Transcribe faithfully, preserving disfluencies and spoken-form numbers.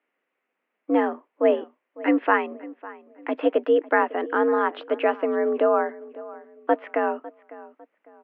No, wait, I'm fine. I take a deep breath and unlatch the dressing room door. Let's go.